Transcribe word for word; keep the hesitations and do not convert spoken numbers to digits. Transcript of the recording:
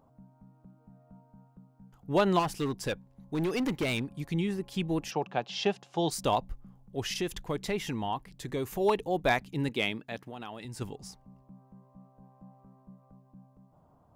One last little tip. When you're in the game, you can use the keyboard shortcut Shift full stop or Shift quotation mark to go forward or back in the game at one hour intervals.